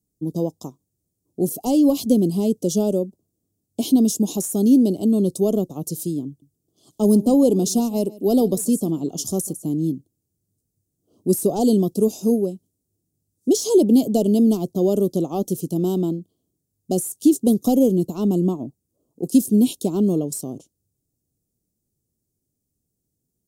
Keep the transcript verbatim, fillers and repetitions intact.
متوقع. وفي أي وحدة من هاي التجارب إحنا مش محصنين من إنه نتورط عاطفياً أو نطور مشاعر ولو بسيطة مع الأشخاص الثانيين. والسؤال المطروح هو مش هل بنقدر نمنع التورط العاطفي تماماً، بس كيف بنقرر نتعامل معه وكيف بنحكي عنه لو صار.